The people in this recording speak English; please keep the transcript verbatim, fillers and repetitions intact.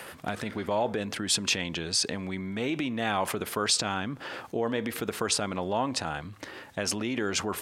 I think we've all been through some changes, and we maybe now for the first time, or maybe for the first time in a long time, as leaders, we're